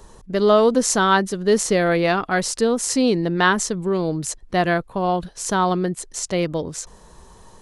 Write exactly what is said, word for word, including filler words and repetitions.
Below the sides of this area are still seen the massive rooms that are called Solomon's Stables.